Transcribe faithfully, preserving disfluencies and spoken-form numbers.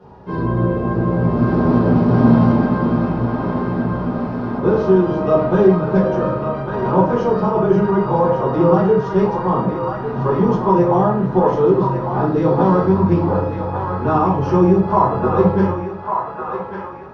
This is the Big Picture, an official television report of the United States Army, produced for the armed forces and the American people. Now, to show you part of the Big Picture.